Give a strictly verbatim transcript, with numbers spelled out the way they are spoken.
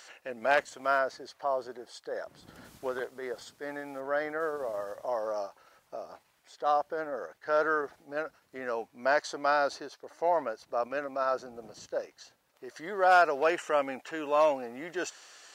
and maximize his positive steps, whether it be a spin in the reiner or, or a, a stopping or a cutter. You know, maximize his performance by minimizing the mistakes. If you ride away from him too long and you just